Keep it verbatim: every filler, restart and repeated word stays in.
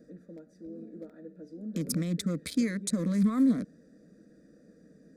It's made to appear totally harmless.